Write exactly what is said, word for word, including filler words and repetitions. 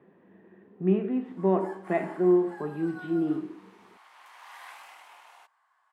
Mavis bought Pretzel for Eugenie.